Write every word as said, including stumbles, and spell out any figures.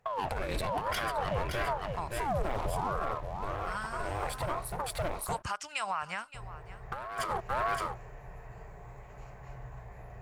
그거 바둑 영화 아니야?